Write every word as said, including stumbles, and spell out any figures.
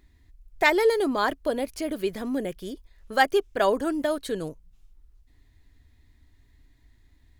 తలలను మార్పొనర్చెడు విధమ్మునకి వతి ప్రౌఢుండౌచును